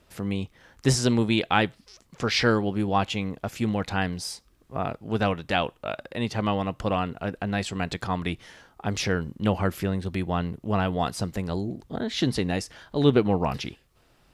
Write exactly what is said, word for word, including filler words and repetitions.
for me. This is a movie I for sure will be watching a few more times, uh, without a doubt. Uh, anytime I want to put on a, a nice romantic comedy, I'm sure No Hard Feelings will be one when I want something, a, I shouldn't say nice, a little bit more raunchy.